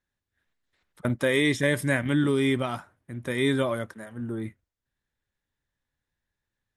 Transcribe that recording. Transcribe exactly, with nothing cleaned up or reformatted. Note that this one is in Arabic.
فانت ايه شايف نعمل له ايه بقى؟ انت ايه رأيك نعمل له ايه؟